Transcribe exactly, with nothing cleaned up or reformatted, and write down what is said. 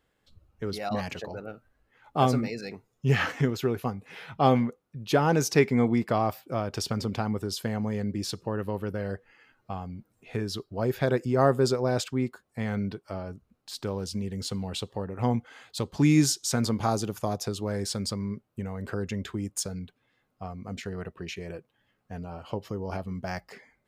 It was yeah, magical. That That's um, amazing. Yeah, it was really fun. Um, John is taking a week off uh, to spend some time with his family and be supportive over there. Um, his wife had an E R visit last week and uh, still is needing some more support at home. So please send some positive thoughts his way, send some, you know, encouraging tweets, and um, I'm sure he would appreciate it. And uh, hopefully we'll have him back